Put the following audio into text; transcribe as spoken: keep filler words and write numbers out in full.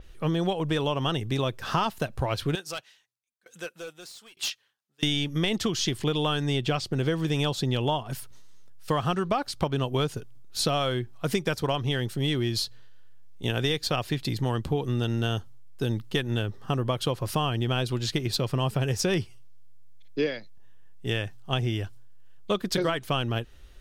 I mean, what would be a lot of money? It'd be like half that price, wouldn't it? So the, the, the switch, the mental shift, let alone the adjustment of everything else in your life, for a hundred bucks, probably not worth it. So I think that's what I'm hearing from you is, you know, the X R fifty is more important than uh, than getting a hundred bucks off a phone. You may as well just get yourself an iPhone S E. Yeah. Yeah, I hear you. Look, it's a great phone, mate.